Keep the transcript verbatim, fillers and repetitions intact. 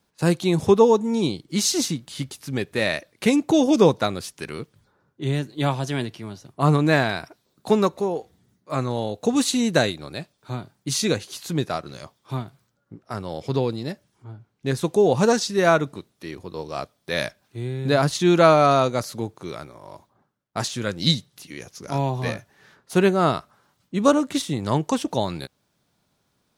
最近歩道に石引き詰めて健康歩道ってあの知ってる？えー、いや初めて聞きました。あのね、こんなこうあの拳台のね、はい、石が引き詰めてあるのよ、はい、あの歩道にね、はい、でそこを裸足で歩くっていう歩道があって、で足裏がすごくあの足裏にいいっていうやつがあって、あ、はい、それが茨城市に何か所かあんねん。